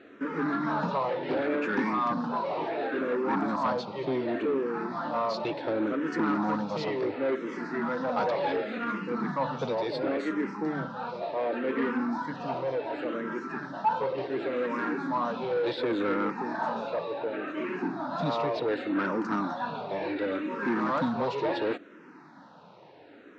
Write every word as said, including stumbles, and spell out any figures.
drink, maybe go find some food and sneak home at two in the morning or something. I don't know. But it is nice. I'll give you a call, uh, maybe in fifteen minutes or something, just to talk you through some of my ideas. This is uh, a few streets away from my old town, and uh, even a few more streets away.